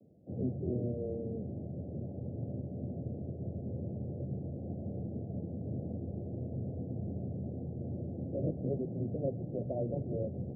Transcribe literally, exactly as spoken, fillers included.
وهكذا انتهت وقائدته